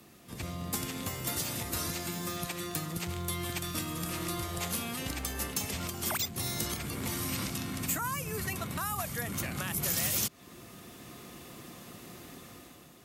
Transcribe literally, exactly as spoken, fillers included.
Try using the power drencher, Master Eddie.